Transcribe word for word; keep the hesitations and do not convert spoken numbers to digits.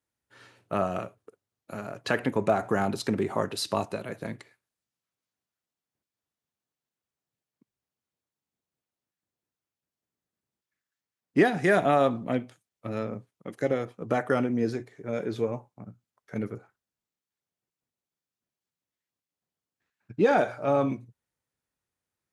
uh, uh, technical background, it's going to be hard to spot that, I think. Yeah, yeah. Um, I've uh, I've got a, a background in music uh, as well. Uh, kind of a yeah. Um,